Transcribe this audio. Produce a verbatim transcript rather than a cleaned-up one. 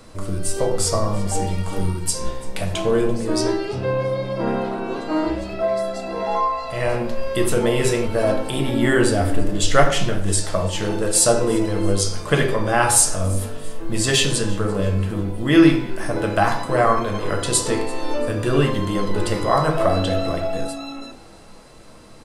It includes folk songs, it includes cantorial music. And it's amazing that eighty years after the destruction of this culture, that suddenly there was a critical mass of musicians in Berlin who really had the background and the artistic ability to be able to take on a project like this.